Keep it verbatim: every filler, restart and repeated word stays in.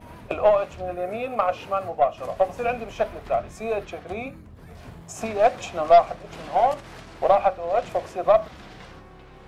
الاو اتش من اليمين مع الشمال مباشره، فبصير عندي بالشكل التالي سي اتش ثلاثة سي اتش، راحت اتش من هون وراحت او اتش، فبصير ربط